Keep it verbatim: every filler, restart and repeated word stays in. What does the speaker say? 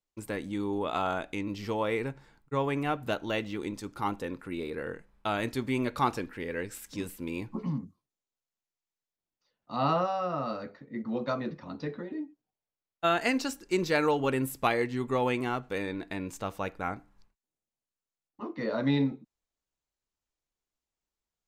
that you uh, enjoyed growing up that led you into content creator, uh, into being a content creator, excuse me. Ah, what got me into content creating? Uh, and just in general, what inspired you growing up and, and stuff like that. Okay, I mean,